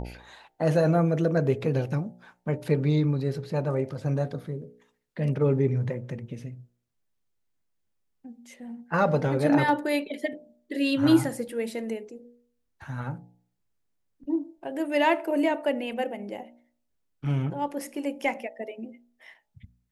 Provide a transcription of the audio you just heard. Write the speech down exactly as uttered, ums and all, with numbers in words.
ऐसा है ना, मतलब मैं देख के डरता हूँ, बट फिर भी मुझे सबसे ज्यादा वही पसंद है, तो फिर कंट्रोल भी नहीं होता एक तरीके से। अच्छा। आप बताओ अच्छा, अगर मैं आप। आपको एक ऐसा ड्रीमी सा हाँ। सिचुएशन देती हाँ। हूँ। अगर विराट कोहली आपका नेबर बन जाए, तो हम्म। आप उसके लिए क्या क्या करेंगे?